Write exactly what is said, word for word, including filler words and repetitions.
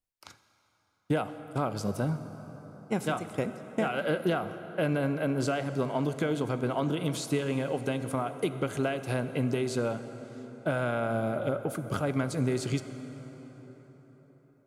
Ja, raar is dat, hè? Ja, vind ja. ik vreemd. Ja, ja, uh, ja. En, en, en zij hebben dan andere keuzes of hebben andere investeringen of denken van, nou, ik begeleid hen in deze, uh, uh, of ik begeleid mensen in deze risico.